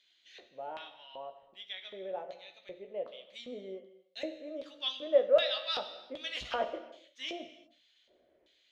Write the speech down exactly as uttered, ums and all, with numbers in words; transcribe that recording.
บ้า บ้าบอ บอ นี่แกก็ มีเวลา แกก็ ไป ไปฟิตเนส นี่พี่ มี เอ๊ย พี่มี คูปอง ฟิตเนสด้วย เอาเปล่า? พี่ไม่ได้ ใช้ จริง